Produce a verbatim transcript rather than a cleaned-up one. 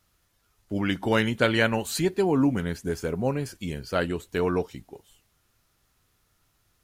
Publicó en italiano siete volúmenes de sermones y ensayos teológicos.